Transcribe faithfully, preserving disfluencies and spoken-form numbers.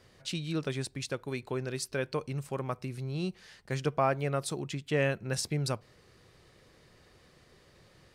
díl, takže spíš takový coin ristretto informativní. Každopádně na co určitě nesmím zapomenout,